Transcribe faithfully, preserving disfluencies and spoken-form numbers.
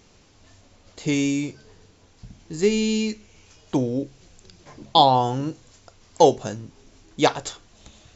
T Z two on open yacht